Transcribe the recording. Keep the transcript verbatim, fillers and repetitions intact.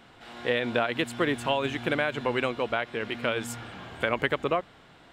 and uh, it gets pretty tall, as you can imagine, but we don't go back there because they don't pick up the dog.